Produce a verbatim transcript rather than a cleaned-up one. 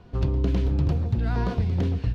Darling,